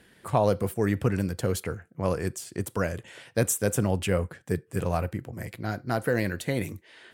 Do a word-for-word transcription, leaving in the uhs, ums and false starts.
call it before you put it in the toaster. Well, it's it's bread. That's that's an old joke that that a lot of people make. Not not very entertaining.